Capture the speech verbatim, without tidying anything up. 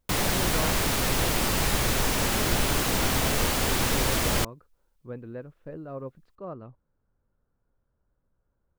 Dog when the letter fell out of its collar.